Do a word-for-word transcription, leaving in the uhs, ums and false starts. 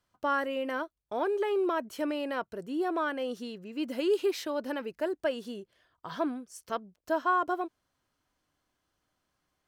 व्यापारेण आन्लैन्-माध्यमेन प्रदीयमानैः विविधैः शोधनविकल्पैः अहं स्तब्धः अभवम्।